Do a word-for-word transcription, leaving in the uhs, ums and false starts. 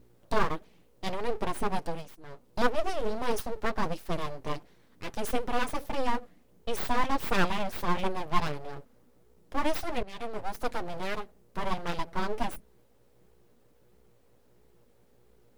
en una empresa de turismo. La vida en Lima es un poco diferente. Aquí siempre hace frío y solo sale el sol en el verano. Por eso en enero me gusta caminar por el malecón que